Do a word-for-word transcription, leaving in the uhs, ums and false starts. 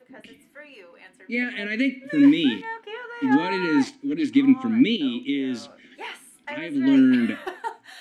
Because it's for you. Answer. Yeah, and I think for me, what it is, what is given for me is yes, I've learned